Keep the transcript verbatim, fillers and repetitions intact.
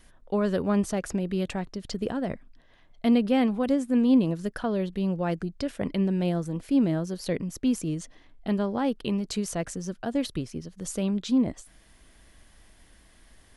or that one sex may be attractive to the other. And again, what is the meaning of the colors being widely different in the males and females of certain species, and alike in the two sexes of other species of the same genus?